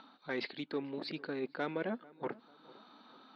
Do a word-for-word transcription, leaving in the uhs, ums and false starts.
ha escrito música de cámara, or